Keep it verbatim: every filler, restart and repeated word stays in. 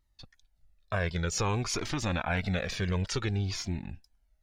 Eigene Songs für seine eigene Erfüllung zu genießen.